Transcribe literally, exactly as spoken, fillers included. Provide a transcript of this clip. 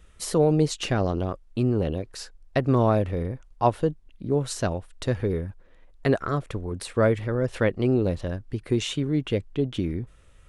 Saw Miss Challoner in Lenox, admired her, offered yourself to her, and afterwards wrote her a threatening letter because she rejected you?